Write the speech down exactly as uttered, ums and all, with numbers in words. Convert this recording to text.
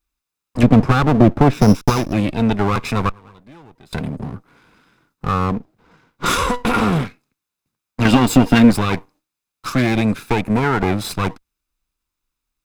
you can probably push them slightly in the direction of I don't want to deal with this anymore. Um, there's also things like creating fake narratives, like